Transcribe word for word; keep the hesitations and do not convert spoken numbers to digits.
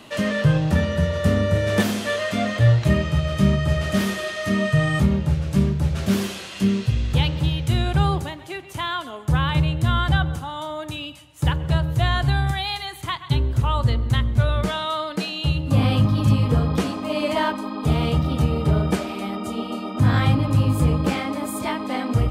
Yankee Doodle went to town a-riding on a pony, stuck a feather in his hat and called it macaroni. Yankee Doodle, keep it up, Yankee Doodle dandy, mind the music and the step and with